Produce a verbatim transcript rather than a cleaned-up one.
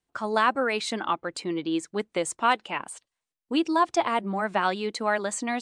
collaboration opportunities with this podcast. We'd love to add more value to our listeners,